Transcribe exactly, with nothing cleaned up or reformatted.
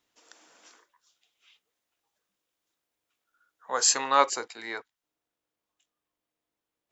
восемнадцать лет